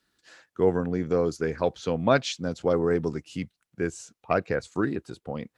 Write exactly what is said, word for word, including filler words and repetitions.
Go over and leave those. They help so much, and that's why we're able to keep this podcast free at this point.